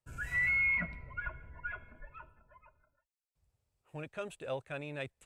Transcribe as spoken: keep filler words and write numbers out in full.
When it comes to elk hunting, I